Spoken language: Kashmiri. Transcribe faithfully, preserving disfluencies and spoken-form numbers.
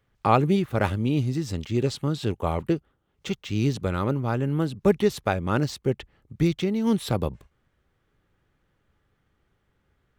عالمی فراہمی ہنٛزِ زنجیرس منٛز رکاوٹہٕ چھ چیز بناون والین منٛز بٔڑس پیمانس پیٹھ بے چینی ہنٛد سبب۔